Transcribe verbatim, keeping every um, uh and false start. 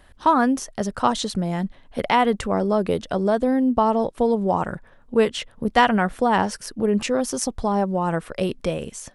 Hans, as a cautious man, had added to our luggage a leathern bottle full of water, which, with that in our flasks, would ensure us a supply of water for eight days.